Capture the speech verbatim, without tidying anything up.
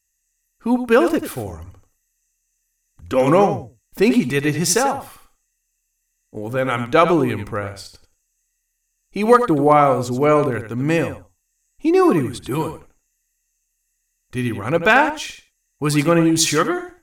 Who built it for him? Don't know. Think he did it himself. Well, then I'm doubly impressed. He worked a while as a welder at the mill. He knew what he was doing. Did he run a batch? Was he going to use sugar?